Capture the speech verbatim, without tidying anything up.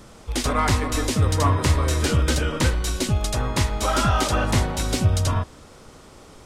that I can get to the promised land.